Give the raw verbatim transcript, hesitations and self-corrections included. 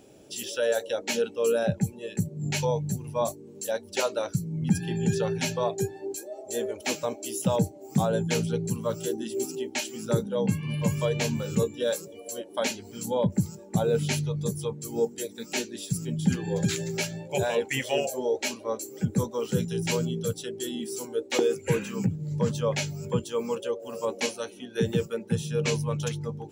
ciszę jak ja pierdolę. U mnie to kurwa jak w dziadach Mickiewicza chyba. Nie wiem kto tam pisał, ale wiem, że kurwa kiedyś Mickiewicz mi zagrał kurwa fajną melodię i fajnie było. Ale wszystko to co było piękne kiedyś się skończyło. Ej, później było kurwa tylko gorzej, ktoś dzwoni do ciebie i w sumie to jest bodziu. Bodzio, bodzio, mordzio kurwa to za chwilę nie będę się rozłączać, no bo